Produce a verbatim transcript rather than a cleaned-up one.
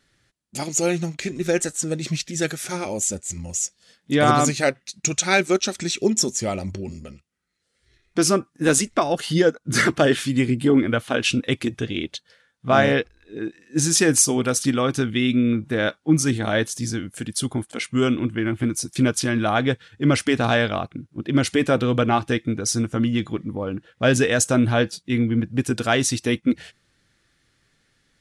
warum soll ich noch ein Kind in die Welt setzen, wenn ich mich dieser Gefahr aussetzen muss? Ja. Also, dass ich halt total wirtschaftlich und sozial am Boden bin. Beson- da sieht man auch hier dabei, wie die Regierung in der falschen Ecke dreht. Weil ja. äh, es ist jetzt so, dass die Leute wegen der Unsicherheit, die sie für die Zukunft verspüren und wegen der finanziellen Lage immer später heiraten und immer später darüber nachdenken, dass sie eine Familie gründen wollen. Weil sie erst dann halt irgendwie mit Mitte dreißig denken,